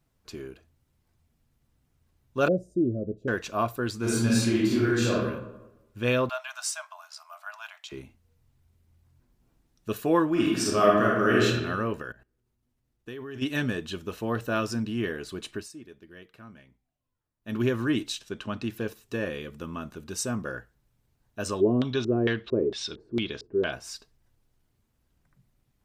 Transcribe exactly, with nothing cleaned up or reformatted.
Let us see how the Church offers this mystery to her children, veiled under the symbolism of her liturgy. The four weeks of our preparation are over. They were the image of the four thousand years which preceded the Great Coming, and we have reached the twenty-fifth day of the month of December, as a long-desired place of sweetest rest.